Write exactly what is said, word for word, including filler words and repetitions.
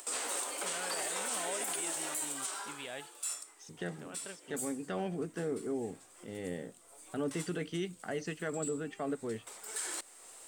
É uma hora e meia de, de, de viagem. Isso que é, então é tranquilo. Que é bom. Então eu, eu é, anotei tudo aqui. Aí se eu tiver alguma dúvida eu te falo depois.